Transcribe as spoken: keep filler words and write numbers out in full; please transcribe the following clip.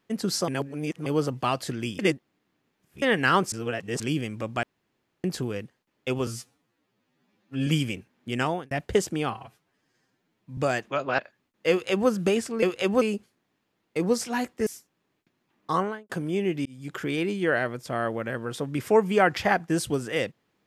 into something when it was about to leave. It didn't announce that it's leaving, but by into it, it was leaving. You know, that pissed me off. But what? What? It it was basically it, it was it was like this online community. You created your avatar or whatever. So before V R Chat, this was it.